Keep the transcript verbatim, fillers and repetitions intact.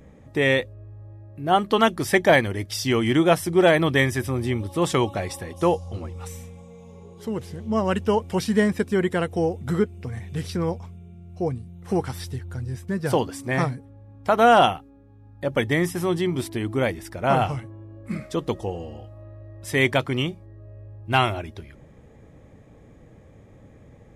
で、なんとなく世界の歴史を揺るがすぐらいの伝説の人物を紹介したいと思います。そうですね。まあ割と都市伝説よりからこう、ぐぐっとね、歴史の方にフォーカスしていく感じですね、じゃあ。そうですね。はい、ただ、やっぱり伝説の人物というぐらいですから、はいはい、ちょっとこう、正確に難ありという。